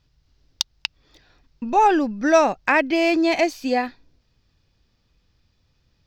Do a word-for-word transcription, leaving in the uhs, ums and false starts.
Bɔl blɔ aɖee nye esia.